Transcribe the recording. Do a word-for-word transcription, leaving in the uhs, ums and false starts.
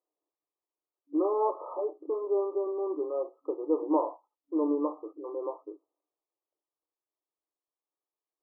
まあ、最近全然飲んでないですけど、でもまあ、飲みます、飲めます。